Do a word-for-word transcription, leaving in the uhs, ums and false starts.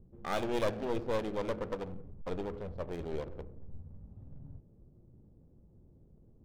ആലുവയിൽ അഞ്ചു വയസ്സുകാരി കൊല്ലപ്പെട്ടതും പ്രതിപക്ഷം സഭയിൽ ഉയർത്തും.